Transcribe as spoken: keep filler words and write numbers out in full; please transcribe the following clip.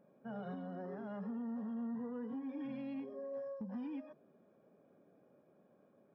आया हूँ वही गीत